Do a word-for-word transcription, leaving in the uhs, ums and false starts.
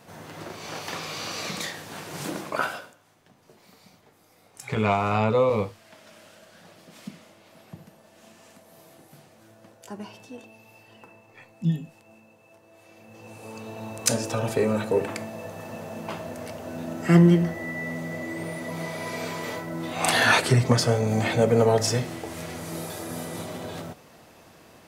Claro. طب احكي لي. ايه؟ عايزة تعرفي ايه وانا احكيهولك؟ عننا. احكي لك مثلا احنا قابلنا بعض ازاي؟